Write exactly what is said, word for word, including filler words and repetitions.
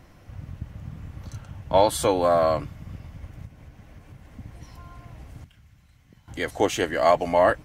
Also, uh, yeah, of course, you have your album art.